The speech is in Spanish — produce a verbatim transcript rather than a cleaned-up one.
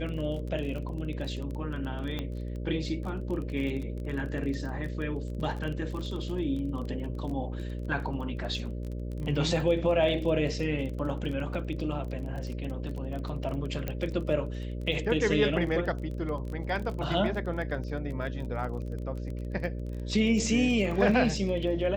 no perdieron comunicación con la nave principal porque el aterrizaje fue bastante forzoso y no tenían como la comunicación. Entonces voy por ahí por ese por los primeros capítulos apenas, así que no te podría contar mucho al respecto, pero este yo te vi el primer por... capítulo, me encanta porque Ajá. empieza con una canción de Imagine Dragons de Toxic. Sí, sí, es buenísimo. Yo, yo,